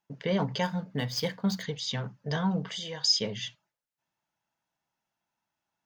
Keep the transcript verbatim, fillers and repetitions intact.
Découpé en quarante-neuf circonscriptions d'un ou plusieurs sièges.